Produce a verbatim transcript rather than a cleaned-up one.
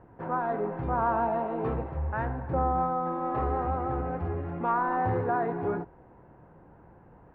Tried and tried and thought my life was